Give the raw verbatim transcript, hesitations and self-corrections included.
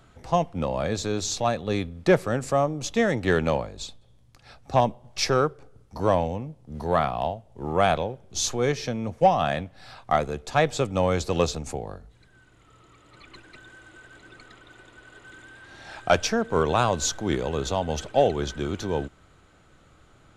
Pump noise is slightly different from steering gear noise. Pump chirp, groan, growl, rattle, swish, and whine are the types of noise to listen for. A chirp or loud squeal is almost always due to a